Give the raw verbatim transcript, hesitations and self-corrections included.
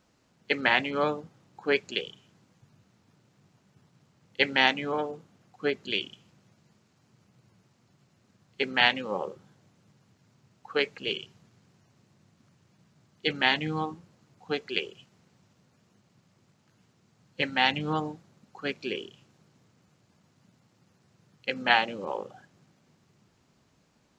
Emmanuel quickly. Emmanuel quickly. Emmanuel quickly. Emmanuel quickly. Emmanuel quickly. Emmanuel